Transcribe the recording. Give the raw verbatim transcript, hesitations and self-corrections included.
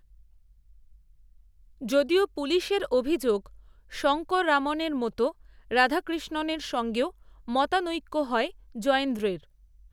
যদিও পুলিশের অভিযোগ, শঙ্কররামনের মতো রাধাকৃষ্ণনের সঙ্গেও মতানৈক্য হয় জয়েন্দ্রের